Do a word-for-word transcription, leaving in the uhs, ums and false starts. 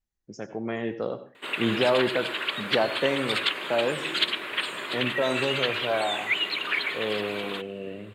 empecé a comer y todo, y ya ahorita ya tengo, ¿sabes? Entonces, o sea, eh,